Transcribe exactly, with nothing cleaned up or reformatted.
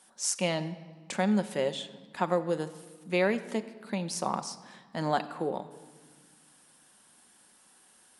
Skin, trim the fish, cover with a th- very thick cream sauce, and let cool.